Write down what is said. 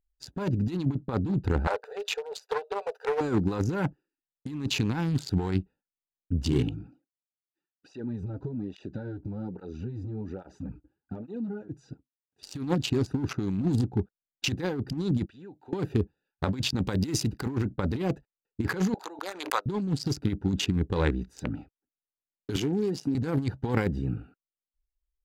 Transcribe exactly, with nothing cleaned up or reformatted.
спать где-нибудь под утро, а к вечеру с трудом открываю глаза и начинаю свой день. Все мои знакомые считают мой образ жизни ужасным, а мне нравится. Всю ночь я слушаю музыку, читаю книги, пью кофе, обычно по десять кружек подряд, и хожу кругами по дому со скрипучими половицами. Живу я с недавних пор один.